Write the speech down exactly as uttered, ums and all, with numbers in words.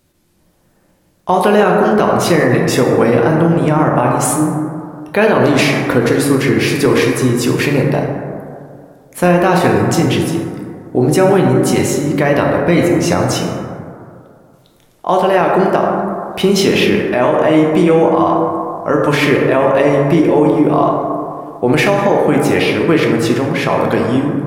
澳大利亚工党现任领袖为安东尼·阿尔巴尼斯，该党历史可追溯至十九世纪九十年代。在大选临近之际，我们将为您解析该党的背景详情。澳大利亚工党拼写是 L A B O R， 而不是 L A B O U R。我们稍后会解释为什么其中少了个 U。